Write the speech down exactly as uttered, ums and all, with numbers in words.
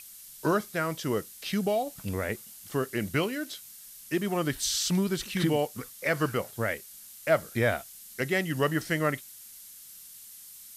Earth down to a cue ball, right? For in billiards, it'd be one of the smoothest cue, cue ball ever built, right? Ever, yeah. Again, you rub your finger on it.